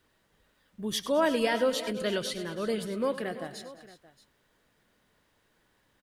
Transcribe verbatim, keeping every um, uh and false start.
Buscó aliados entre los senadores demócratas.